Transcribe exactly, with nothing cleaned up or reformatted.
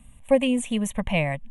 For these he was prepared.